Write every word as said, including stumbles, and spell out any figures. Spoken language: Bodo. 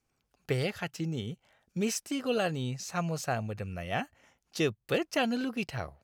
बे खाथिनि मिष्टि गलानि साम'सा मोदोमनाया जोबोद जानो लुगैथाव।